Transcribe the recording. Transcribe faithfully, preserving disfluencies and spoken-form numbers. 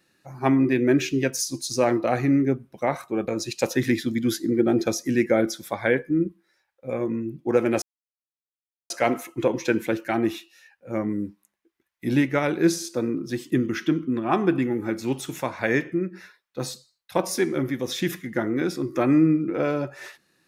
haben den Menschen jetzt sozusagen dahin gebracht oder da sich tatsächlich, so wie du es eben genannt hast, illegal zu verhalten. Ähm, oder wenn das gar, unter Umständen vielleicht gar nicht ähm, illegal ist, dann sich in bestimmten Rahmenbedingungen halt so zu verhalten, dass trotzdem irgendwie was schiefgegangen ist und dann äh,